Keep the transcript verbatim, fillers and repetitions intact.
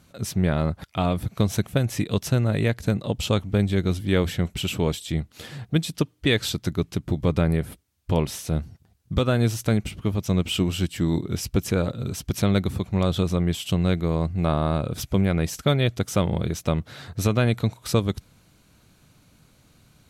zmian, a w konsekwencji ocena, jak ten obszar będzie rozwijał się w przyszłości. Będzie to pierwsze tego typu badanie w Polsce. Badanie zostanie przeprowadzone przy użyciu specja- specjalnego formularza zamieszczonego na wspomnianej stronie. Tak samo jest tam zadanie konkursowe,